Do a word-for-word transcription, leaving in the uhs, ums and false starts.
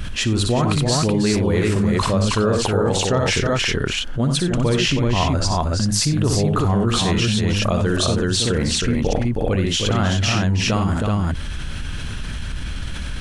She was walking slowly away from a cluster of coral structures. Once or twice she paused and seemed to hold conversation with others other strange people, but each time she moved on.